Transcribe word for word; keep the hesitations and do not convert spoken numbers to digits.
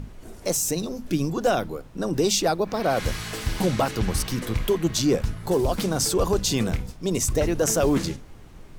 é sem um pingo d'água. Não deixe água parada. Combata o mosquito todo dia. Coloque na sua rotina. Ministério da Saúde.